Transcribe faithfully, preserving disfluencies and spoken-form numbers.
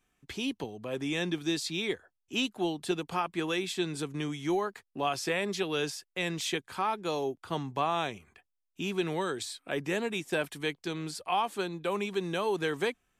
people by the end of this year, equal to the populations of New York, Los Angeles, and Chicago combined. Even worse, identity theft victims often don't even know they're victims.